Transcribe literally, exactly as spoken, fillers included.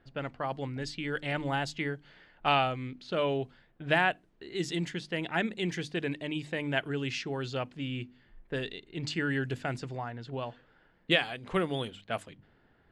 has been a problem this year and last year. Um, so that is interesting. I'm interested in anything that really shores up the the interior defensive line as well. Yeah, and Quinnen Williams was definitely